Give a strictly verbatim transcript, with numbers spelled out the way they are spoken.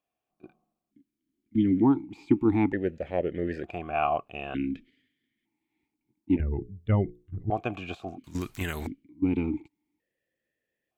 you know, weren't super happy with the Hobbit movies that came out, and, you know, don't want them to just, you know, let a